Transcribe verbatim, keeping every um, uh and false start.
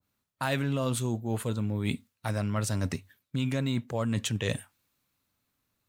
I will also go for the movie. అదనమాట సంగతి. మీకు కానీ ఈ పాడ్ నచ్చుంటే